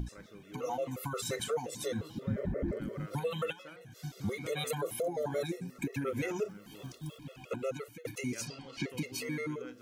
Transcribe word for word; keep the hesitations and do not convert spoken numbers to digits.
But I'm looking for six rooms too. Remember that? We get into number four already. Get to reveal it. Another fifty, fifty-two,